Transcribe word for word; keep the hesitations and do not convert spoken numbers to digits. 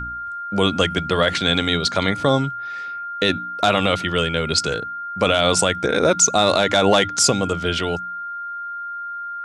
what like the direction enemy was coming from, it I don't know if he really noticed it, but I was like, that's I like I liked some of the visual